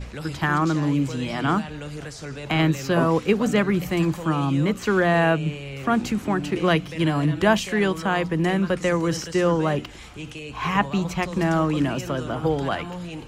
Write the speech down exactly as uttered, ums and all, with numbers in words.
town in Louisiana. And so it was everything from Nitzareb, front two forty-two, like, you know, industrial type, and then, but there was still like happy techno, you know, so the whole like